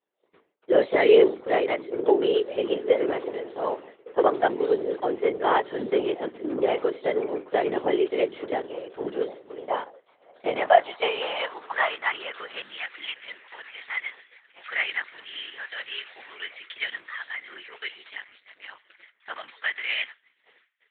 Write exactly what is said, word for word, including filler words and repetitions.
러시아의 우크라이나 침공이 백일째를 맞으면서 서방 당국은 언젠가 전쟁에서 승리할 것이라는 우크라이나 관리들의 주장에 동조했습니다. 제네바 주재의 우크라이나 예보헤니아 클린튼 보지사는 우크라이나 군이 여전히 고국을 지키려는 강한 의욕을 유지하고 있으며 서방 국가들의